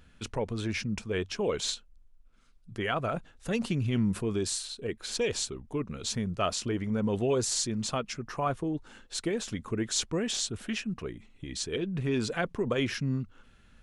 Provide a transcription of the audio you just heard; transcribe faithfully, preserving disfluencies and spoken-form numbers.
his proposition to their choice. The other, thanking him for this excess of goodness in thus leaving them a voice in such a trifle, scarcely could express sufficiently, he said, his approbation